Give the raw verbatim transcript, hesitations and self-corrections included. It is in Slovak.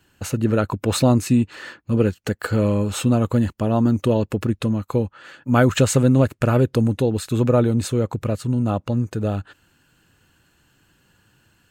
sa devia ako poslanci, dobre, tak sú na rokovaniach parlamentu, ale popri tom ako majú čas sa venovať práve tomuto, lebo si to zobrali oni svoju ako pracovnú náplň, teda